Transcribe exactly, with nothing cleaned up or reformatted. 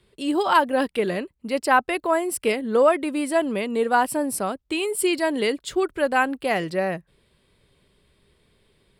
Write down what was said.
इहो आग्रह कयलनि जे चापेकोएंसकेँ लोअर डिवीजनमे निर्वासनसँ तीन सीजन लेल छूट प्रदान कयल जाय।